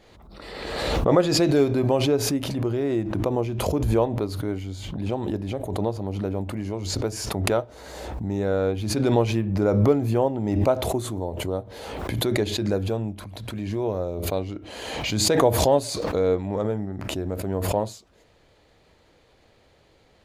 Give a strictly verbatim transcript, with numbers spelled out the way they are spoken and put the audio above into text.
Bah, moi j'essaye de, de manger assez équilibré et de pas manger trop de viande parce que je, les gens, il y a des gens qui ont tendance à manger de la viande tous les jours. Je sais pas si c'est ton cas, mais euh, j'essaie de manger de la bonne viande, mais pas trop souvent, tu vois. Plutôt qu'acheter de la viande tout- tous les jours. euh, Enfin, je, je sais qu'en France, euh, moi-même qui ai ma famille en France,